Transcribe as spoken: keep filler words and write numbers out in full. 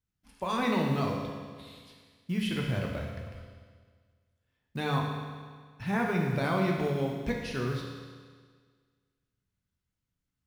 Final note, you should have had a backup. Now, having valuable pictures